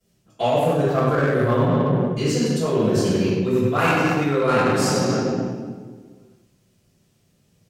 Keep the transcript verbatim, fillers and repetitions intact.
All from the comfort of your home isn't a total mystery with light clear lights.